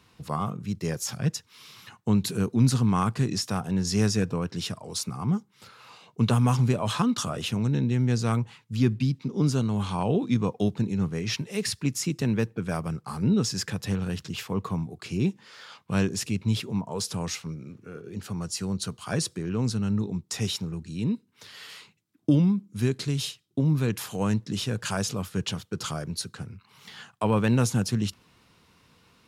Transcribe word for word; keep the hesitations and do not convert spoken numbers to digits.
war wie derzeit. Und äh, unsere Marke ist da eine sehr, sehr deutliche Ausnahme. Und da machen wir auch Handreichungen, indem wir sagen, wir bieten unser Know-how über Open Innovation explizit den Wettbewerbern an. Das ist kartellrechtlich vollkommen okay, weil es geht nicht um Austausch von äh, Informationen zur Preisbildung, sondern nur um Technologien, um wirklich umweltfreundliche Kreislaufwirtschaft betreiben zu können. Aber wenn das natürlich